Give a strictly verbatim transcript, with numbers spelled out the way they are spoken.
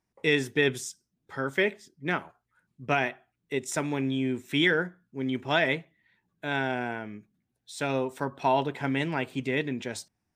Is Bibbs perfect? No, but it's someone you fear when you play. Um, so for Paul to come in like he did and just